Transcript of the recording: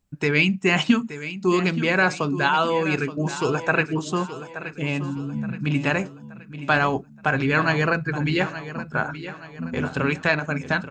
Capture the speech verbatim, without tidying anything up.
durante veinte años tuvo que enviar a soldados y recursos, gastar recursos en militares para, para librar una guerra, entre comillas, contra eh, los terroristas en Afganistán.